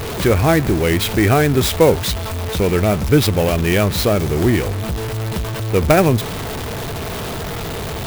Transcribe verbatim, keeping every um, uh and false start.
to hide the weights behind the spokes so they're not visible on the outside of the wheel. The balance